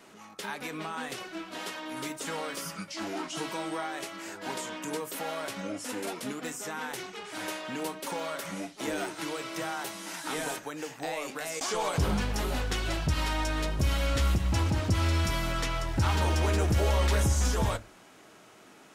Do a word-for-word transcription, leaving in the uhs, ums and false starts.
I get mine, you get yours. Who gon' ride? What you do it for? New design, new accord. Yeah, do or die. I'm yeah. gonna win the war. Rest assured. I'ma win the war. Rest assured.